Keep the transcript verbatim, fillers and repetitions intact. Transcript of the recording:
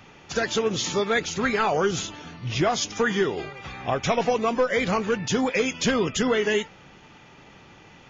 Excellence for the next three hours just for you. Our telephone number, eight hundred, two eight two, two eight eight